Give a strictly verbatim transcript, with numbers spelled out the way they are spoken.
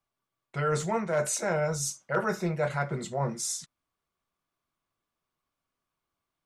There's one that says, everything that happens once